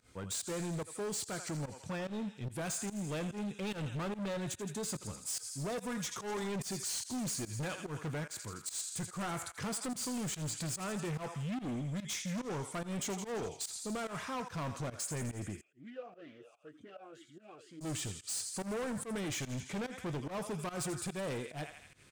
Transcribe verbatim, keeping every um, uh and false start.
while spanning the full spectrum of planning, investing, lending, and money management disciplines. Leverage Corient's exclusive network of experts to craft custom solutions designed to help you reach your financial goals, no matter how complex they may be. Solutions. For more information, connect with a wealth advisor today at